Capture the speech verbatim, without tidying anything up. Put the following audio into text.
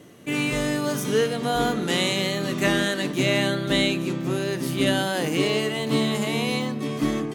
You was looking for a man, the kind of gal make you put your head in your hand.